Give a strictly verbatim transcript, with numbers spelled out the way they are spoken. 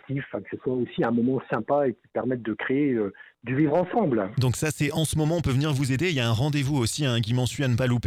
actifs, enfin, que ce soit aussi un moment sympa et qui permette de créer euh, du vivre ensemble. Donc ça, c'est en ce moment, on peut venir vous aider. Il y a un rendez-vous aussi, un Guy Mansuy à ne pas louper.